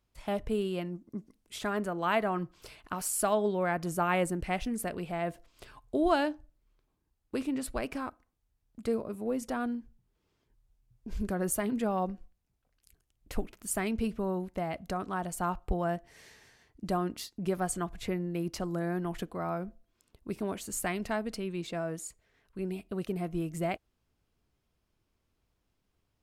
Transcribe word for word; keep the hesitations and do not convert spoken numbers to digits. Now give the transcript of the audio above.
happy and shines a light on our soul or our desires and passions that we have. Or we can just wake up, do what we've always done, go to the same job, talk to the same people that don't light us up or don't give us an opportunity to learn or to grow. We can watch the same type of T V shows. We can, we can have the exact